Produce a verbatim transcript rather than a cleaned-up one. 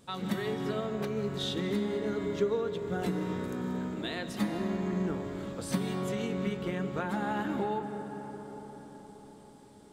I'm raised underneath the shade of Georgia pine, and that's home, you know, a sweet tea pecan pie. Oh,